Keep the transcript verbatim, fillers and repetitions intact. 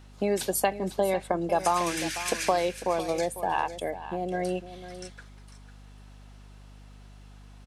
He was the second player from Gabon to play for Larissa after Henry